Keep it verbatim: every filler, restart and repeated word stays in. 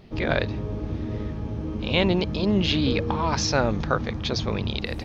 Good. And an Engie. Awesome. Perfect. Just what we needed.